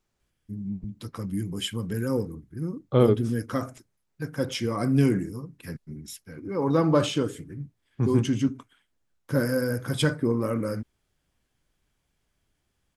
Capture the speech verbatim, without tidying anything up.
Mutlaka bir başıma bela olur diyor. Evet. Öldürmeye kalktı. Kaçıyor. Anne ölüyor. Kendini siper ediyor. Oradan başlıyor film. Hı Ve o hı. çocuk ka- kaçak yollarla